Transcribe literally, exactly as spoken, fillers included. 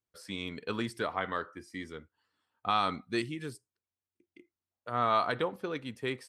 seen, at least at Highmark this season, um, that he just, uh, I don't feel like he takes